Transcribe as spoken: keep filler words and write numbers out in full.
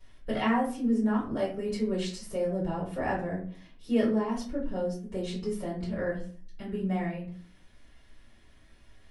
But as he was not likely to wish to sail about for ever, he at last proposed that they should descend to earth, and be married.